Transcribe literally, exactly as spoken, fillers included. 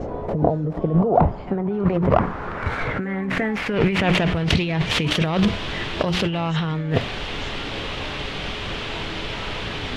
som om det skulle gå. Men det gjorde inte det. Men sen så, vi satt här på en tre sitrad och så la han